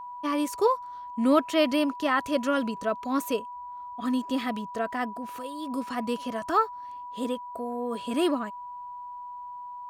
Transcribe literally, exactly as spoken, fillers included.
प्यारिसको Notre Dame क्याथेड्रलभित्र पसेँ अनि त्यहाँ भित्रका गुफै गुफा देखेर त हेरेको हेरेँ भएँ।